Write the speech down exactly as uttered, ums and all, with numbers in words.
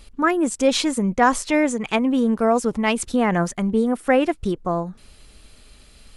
Mine is dishes and dusters and envying girls with nice pianos and being afraid of people.